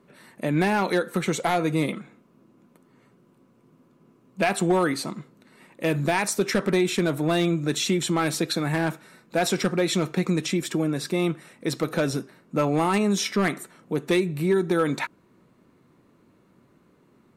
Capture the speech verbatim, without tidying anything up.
And now Eric Fisher's out of the game. That's worrisome. And that's the trepidation of laying the Chiefs minus six and a half. That's the trepidation of picking the Chiefs to win this game, is because the Lions' strength, what they geared their entire